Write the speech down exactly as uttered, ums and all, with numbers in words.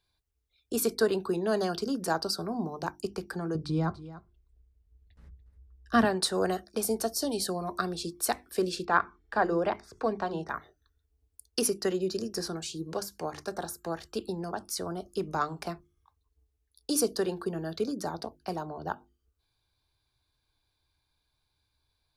I settori in cui non è utilizzato sono moda e tecnologia. Arancione. Le sensazioni sono amicizia, felicità, calore, spontaneità. I settori di utilizzo sono cibo, sport, trasporti, innovazione e banche. I settori in cui non è utilizzato è la moda.